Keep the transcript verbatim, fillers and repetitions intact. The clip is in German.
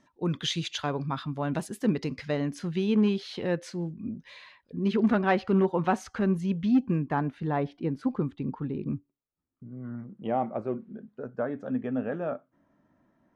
und Geschichtsschreibung machen wollen. Was ist denn mit den Quellen? Zu wenig, äh, zu nicht umfangreich genug? Und was können Sie bieten dann vielleicht Ihren zukünftigen Kollegen? Ja, also da jetzt eine generelle